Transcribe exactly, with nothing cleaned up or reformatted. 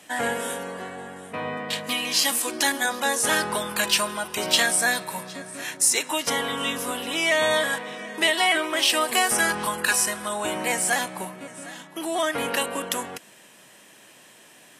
Nilishafuta namba zako, nkachoma picha zako. Sikujali nilivolia mbele ya mashoga zako, nkasema wende zako. Nguo nikakutupa.